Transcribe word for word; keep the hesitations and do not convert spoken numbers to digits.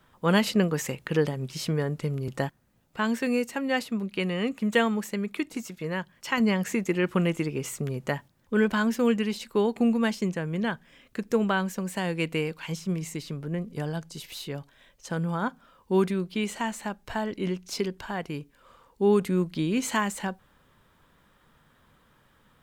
원하시는 곳에 글을 남기시면 됩니다. 방송에 참여하신 분께는 김장원 목사님의 큐티집이나 찬양 씨디를 보내드리겠습니다. 오늘 방송을 들으시고 궁금하신 점이나 극동방송 사역에 대해 관심이 있으신 분은 연락 주십시오. 전화 오육이 사사팔 일칠팔이 오육이 사사